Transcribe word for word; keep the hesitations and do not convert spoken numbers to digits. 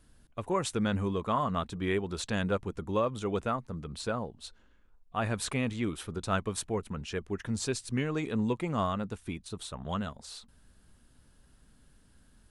Of course, the men who look on ought to be able to stand up with the gloves or without them themselves. I have scant use for the type of sportsmanship which consists merely in looking on at the feats of someone else.